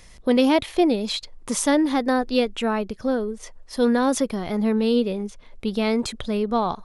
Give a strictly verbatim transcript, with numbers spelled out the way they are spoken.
When they had finished, the sun had not yet dried the clothes, so Nausicaa and her maidens began to play ball.